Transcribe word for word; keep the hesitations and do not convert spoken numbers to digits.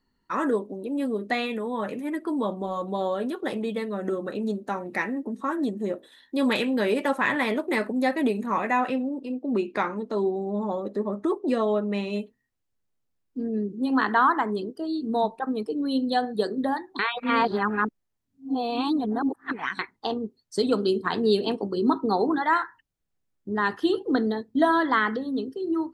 Rõ được giống như người ta nữa rồi, em thấy nó cứ mờ mờ mờ, nhất là em đi ra ngoài đường mà em nhìn toàn cảnh cũng khó nhìn thiệt. Nhưng mà em nghĩ đâu phải là lúc nào cũng do cái điện thoại đâu, em em cũng bị cận từ hồi từ hồi trước giờ rồi mà. Ừ, nhưng mà đó là những cái một trong những cái nguyên nhân dẫn đến ai ai thì ông anh nghe nhìn nó em sử dụng điện thoại nhiều em cũng bị mất ngủ nữa đó, là khiến mình lơ là đi những cái nhu